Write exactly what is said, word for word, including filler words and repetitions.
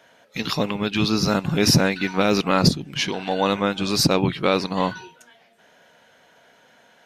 این خانومه جزو زنهای سنگین وزن محسوب میشه و مامان من جزو سبک وزنها.